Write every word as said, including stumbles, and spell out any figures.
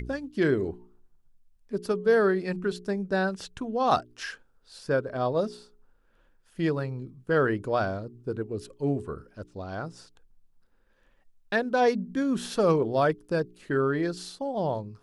"Thank you. It's a very interesting dance to watch," said Alice, feeling very glad that it was over at last. "And I do so like that curious song